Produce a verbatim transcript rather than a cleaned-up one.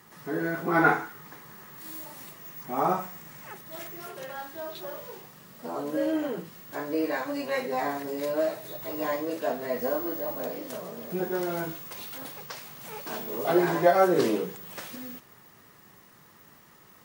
Không ăn à? Hả? Không, ăn đi làm cái này gà thì anh anh mới cần này sớm mới cho phải rồi. Ăn gà thì